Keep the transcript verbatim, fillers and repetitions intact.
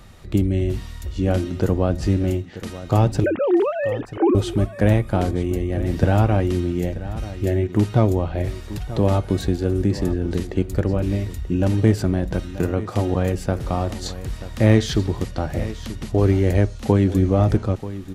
में या दरवाजे में कांच उसमें क्रैक आ गई है यानी दरार आई हुई है यानी टूटा हुआ है, तो आप उसे जल्दी से जल्दी ठीक करवा लें। लंबे समय तक रखा हुआ ऐसा कांच अशुभ होता है और यह कोई विवाद का